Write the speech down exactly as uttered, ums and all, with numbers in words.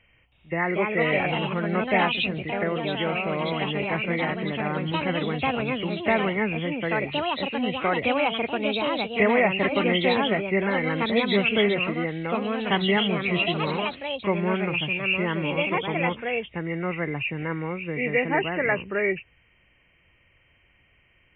de algo que a lo mejor no te hace sentirte orgulloso, en el caso de ella me daba mucha vergüenza, tú te adueñas de esa historia, esa es mi historia, ¿qué voy a hacer con ella? ¿Qué voy a hacer con ella de aquí en adelante? Yo estoy decidiendo, cambia muchísimo cómo nos asociamos, cómo también nos relacionamos desde ese lugar. Y dejas que las proyecciones